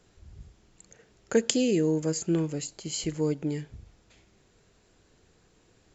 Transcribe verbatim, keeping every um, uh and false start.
какие у вас новости сегодня